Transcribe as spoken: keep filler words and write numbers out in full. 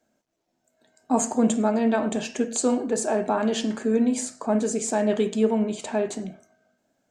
Aufgrund mangelnder Unterstützung des albanischen Königs konnte sich seine Regierung nicht halten.